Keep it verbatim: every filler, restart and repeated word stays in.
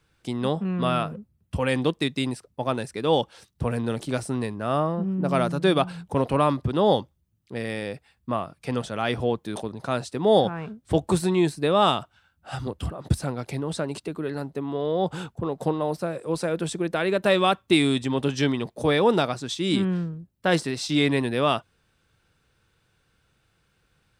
近の、うん、まあトレンドって言っていいんですか分かんないですけどトレンドの気がすんねんな、うん、だから例えばこのトランプの、えー、まあ権能者来訪っていうことに関しても、はい、フォックス ニュースではもうトランプさんが権能者に来てくれるなんてもうこのこんな抑え、抑え落としてくれてありがたいわっていう地元住民の声を流すし、うん、対して シーエヌエヌ では